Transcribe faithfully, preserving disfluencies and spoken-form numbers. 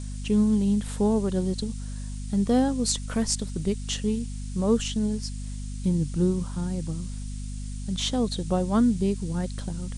June leaned forward a little, and there was the crest of the big tree, motionless in the blue high above, and sheltered by one big white cloud.